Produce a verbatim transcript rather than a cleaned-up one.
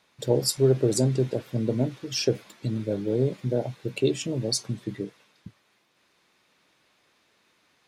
It also represented a fundamental shift in the way the application was configured.